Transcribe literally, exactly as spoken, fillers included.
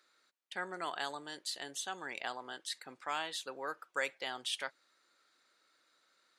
Terminal elements and summary elements comprise the work breakdown structure.